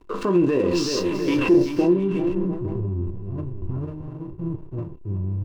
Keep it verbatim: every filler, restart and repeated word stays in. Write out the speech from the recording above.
From this, he could